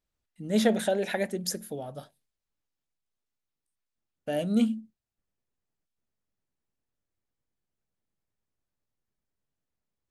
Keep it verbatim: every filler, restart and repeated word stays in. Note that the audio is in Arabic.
النشا بيخلي الحاجة تمسك في بعضها. فاهمني؟